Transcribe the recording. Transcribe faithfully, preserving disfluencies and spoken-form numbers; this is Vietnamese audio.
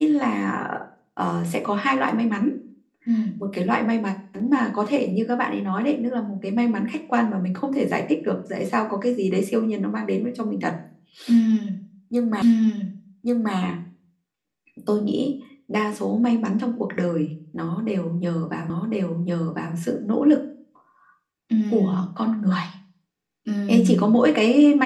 là ờ, sẽ có hai loại may mắn. Ừ. Một cái loại may mắn mà có thể như các bạn ấy nói đấy, tức là một cái may mắn khách quan mà mình không thể giải thích được tại sao có cái gì đấy siêu nhiên nó mang đến cho mình thật. Ừ. Nhưng mà ừ. nhưng mà tôi nghĩ đa số may mắn trong cuộc đời nó đều nhờ vào nó đều nhờ vào sự nỗ lực ừ. của con người. Ừ. Chỉ có mỗi cái may